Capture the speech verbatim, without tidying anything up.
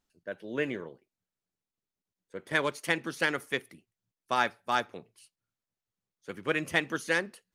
That's linearly. So ten, what's ten percent of fifty? Five, five points. So if you put in ten percent,